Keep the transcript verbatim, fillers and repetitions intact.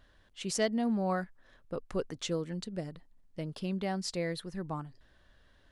She said no more, but put the children to bed, then came downstairs with her bonnet.